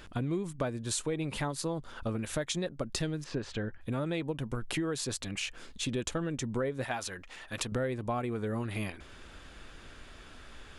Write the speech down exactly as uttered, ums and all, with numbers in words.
Unmoved by the dissuading counsel of an affectionate but timid sister, and unable to procure assistance, she determined to brave the hazard, and to bury the body with her own hand.